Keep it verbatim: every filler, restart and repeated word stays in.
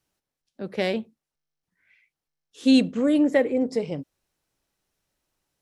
okay, he brings that into him.